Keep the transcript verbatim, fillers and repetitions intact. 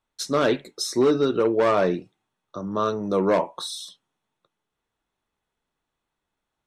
Snake slithered away among the rocks.